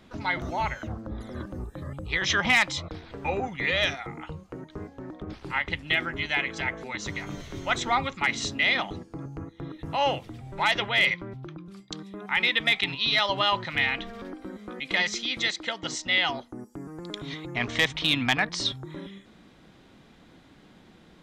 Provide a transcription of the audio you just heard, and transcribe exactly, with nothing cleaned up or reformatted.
My water. Here's your hint. Oh, yeah. I could never do that exact voice again. What's wrong with my snail? Oh, by the way, I need to make an E L O L command because he just killed the snail in fifteen minutes.